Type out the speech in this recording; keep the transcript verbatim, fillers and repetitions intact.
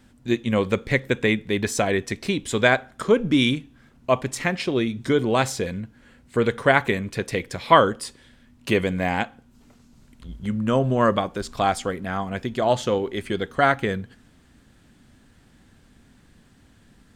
the, you know, the pick that they, they decided to keep. So that could be a potentially good lesson for the Kraken to take to heart, given that you know more about this class right now. And I think also, if you're the Kraken,